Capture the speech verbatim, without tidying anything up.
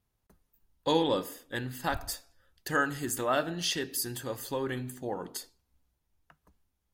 Olaf, in fact, turned his eleven ships into a floating fort.